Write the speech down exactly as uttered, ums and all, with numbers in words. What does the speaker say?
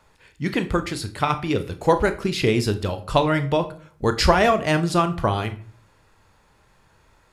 You can purchase a copy of the Corporate Clichés Adult Coloring Book or try out Amazon Prime